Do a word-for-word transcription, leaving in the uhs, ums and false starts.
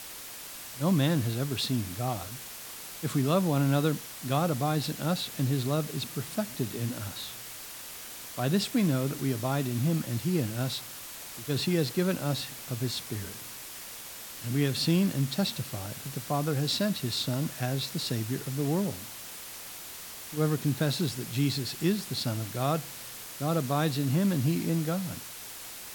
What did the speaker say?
No man has ever seen God. If we love one another, God abides in us, and his love is perfected in us. By this we know that we abide in him and he in us, because he has given us of his Spirit. And we have seen and testified that the Father has sent his Son as the Savior of the world. Whoever confesses that Jesus is the Son of God, God abides in him and he in God.